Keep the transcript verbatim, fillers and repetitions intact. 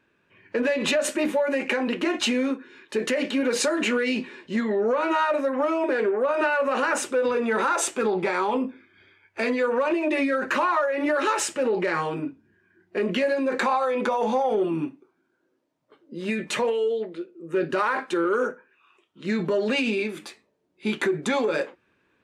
And then just before they come to get you, to take you to surgery, you run out of the room and run out of the hospital in your hospital gown, and you're running to your car in your hospital gown, and get in the car and go home. You told the doctor you believed he could do it.